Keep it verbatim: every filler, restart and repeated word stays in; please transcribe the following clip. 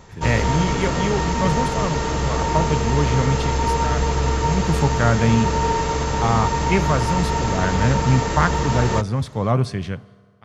É, e, e, e nós vamos falar, a pauta de hoje realmente está muito focada em a evasão escolar, né? O impacto da evasão escolar, ou seja,